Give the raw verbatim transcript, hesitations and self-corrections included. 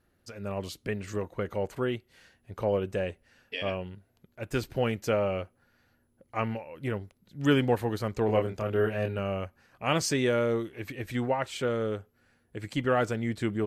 and then I'll just binge real quick all three and call it a day. Yeah. Um, at this point, uh, I'm you know really more focused on Thor: Love and Thunder, and uh, honestly, uh, if if you watch, uh, if you keep your eyes on YouTube, you'll